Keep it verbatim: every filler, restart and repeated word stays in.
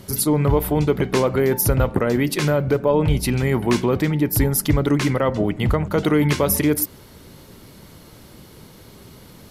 Мобилизационного фонда предполагается направить на дополнительные выплаты медицинским и другим работникам, которые непосредственно